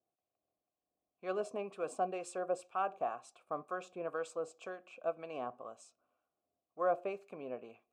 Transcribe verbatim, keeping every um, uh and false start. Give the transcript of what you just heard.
You're listening to a Sunday Service podcast from First Universalist Church of Minneapolis. We're a faith community